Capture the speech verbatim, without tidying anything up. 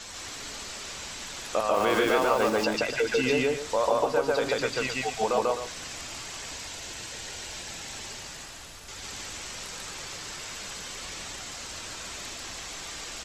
Ờ, về về về nào mình chạy chạy chi ấy, ông có xem chạy chạy chạy chi của một không?